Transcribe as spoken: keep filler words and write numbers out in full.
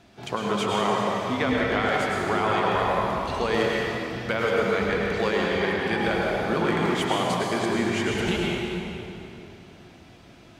Turned us around. He got the guys to rally around, play better than they had played, and did that really in response to his leadership. He,